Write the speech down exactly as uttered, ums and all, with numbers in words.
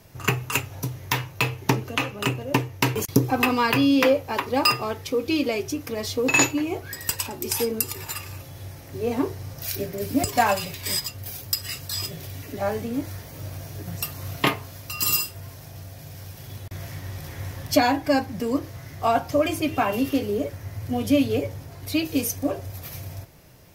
अब हमारी ये अदरक और छोटी इलायची क्रश हो चुकी है। अब इसे ये हम ये दूध में डाल देते हैं। डाल दिए चार कप दूध और थोड़ी सी पानी के लिए मुझे ये थ्री टीस्पून